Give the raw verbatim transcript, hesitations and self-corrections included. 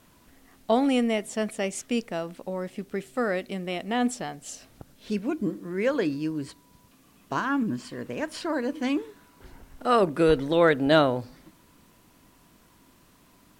Only in that sense I speak of, or if you prefer it, in that nonsense. He wouldn't really use bombs or that sort of thing? Oh, good Lord, no.